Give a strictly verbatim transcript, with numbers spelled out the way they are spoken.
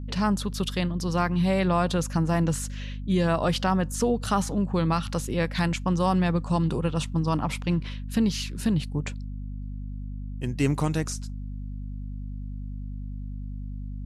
Haaren zuzudrehen und zu sagen, hey Leute, es kann sein, dass ihr euch damit so krass uncool macht, dass ihr keine Sponsoren mehr bekommt oder dass Sponsoren abspringen, finde ich, finde ich gut. In dem Kontext